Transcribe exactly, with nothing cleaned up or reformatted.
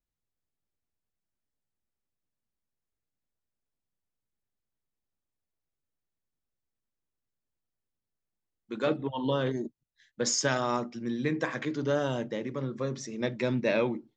بجد والله. بس من اللي انت حكيته ده تقريبا الفايبس هناك جامده قوي.